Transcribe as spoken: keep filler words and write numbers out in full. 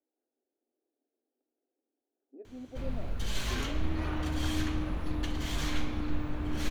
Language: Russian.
Нет, я не понимаю.